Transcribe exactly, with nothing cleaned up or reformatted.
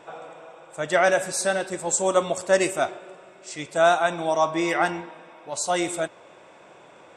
فجعل في السنة فصولا مختلفة، شتاء وربيعا وصيفا